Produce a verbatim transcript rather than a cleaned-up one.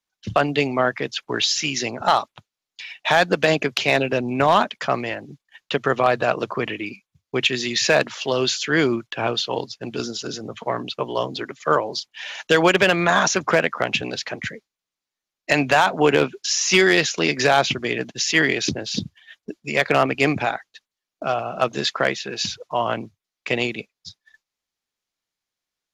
funding markets were seizing up. Had the Bank of Canada not come in to provide that liquidity, which, as you said, flows through to households and businesses in the forms of loans or deferrals, there would have been a massive credit crunch in this country. And that would have seriously exacerbated the seriousness, the economic impact uh, of this crisis on Canadians.